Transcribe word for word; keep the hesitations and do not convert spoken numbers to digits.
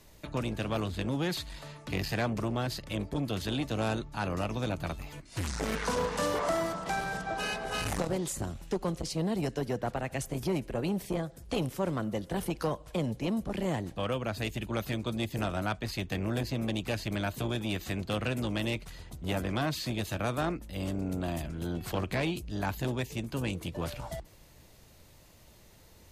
con intervalos de nubes que serán brumas en puntos del litoral a lo largo de la tarde. Cobelsa, tu concesionario Toyota para Castelló y provincia, te informan del tráfico en tiempo real. Por obras hay circulación condicionada en la A P siete en Nules y en Benicàssim, en la C V diez en Torrent Domènech, y además sigue cerrada en el Forcall la C V ciento veinticuatro.